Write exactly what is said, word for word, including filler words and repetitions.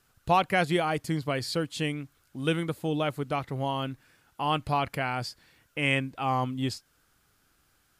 Podcast via iTunes by searching Living the Full Life with Doctor Juan on podcasts. And um, you